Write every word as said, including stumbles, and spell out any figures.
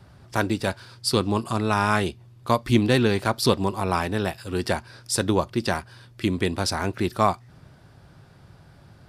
ท่านที่จะสวดมนต์ออนไลน์ก็พิมพ์ได้เลยครับสวดมนต์ออนไลน์นั่นแหละหรือจะสะดวกที่จะพิมพ์เป็นภาษาอังกฤษก็